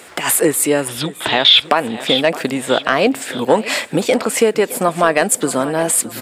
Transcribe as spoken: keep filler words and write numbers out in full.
Das ist ja super spannend. Vielen Dank für diese Einführung. Mich interessiert jetzt nochmal ganz besonders,